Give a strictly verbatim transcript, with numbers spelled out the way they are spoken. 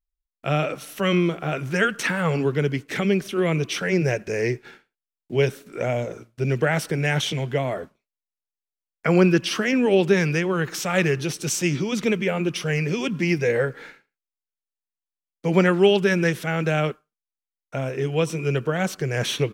uh, from uh, their town were going to be coming through on the train that day with uh, the Nebraska National Guard. And when the train rolled in, they were excited just to see who was going to be on the train, who would be there. But when it rolled in, they found out uh, it wasn't the Nebraska National